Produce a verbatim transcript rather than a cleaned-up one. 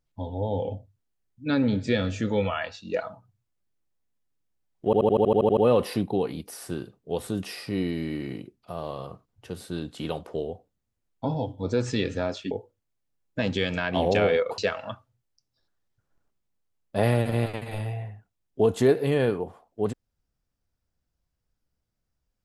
哦，那你之前有去过马来西亚吗？我我我我我有去过一次，我是去呃，就是吉隆坡。哦，我这次也是要去过。那你觉得哪里比较哦，有像吗？哎，我觉得，因为我